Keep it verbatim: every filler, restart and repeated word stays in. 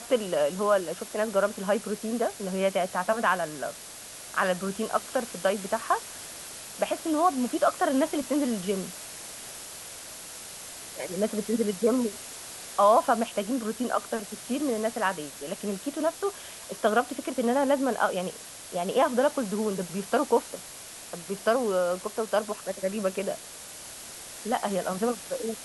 اللي هو شفت ناس جربت الهاي بروتين ده، اللي هي تعتمد على على البروتين اكتر في الدايت بتاعها. بحس ان هو مفيد اكتر للناس اللي بتنزل الجيم، يعني الناس اللي بتنزل الجيم اه فمحتاجين بروتين اكتر بكتير من الناس العاديه. لكن الكيتو نفسه استغربت فكره ان انا لازم أ- يعني يعني ايه افضل اكل دهون؟ ده بيفطروا كفته، بيفطروا كفته وطرب وحاجات غريبه كده. لا هي الانظمه الغذائيه